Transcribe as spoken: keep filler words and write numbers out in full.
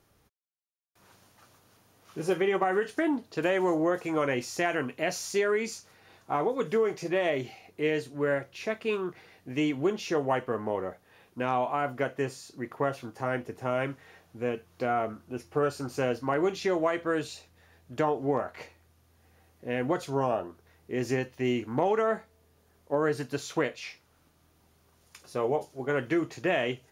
This is a video by Richmond. Today we're working on a Saturn S series. Uh, what we're doing today is we're checking the windshield wiper motor. Now I've got this request from time to time that um, this person says, my windshield wipers don't work. And what's wrong? Is it the motor or is it the switch? So what we're going to do today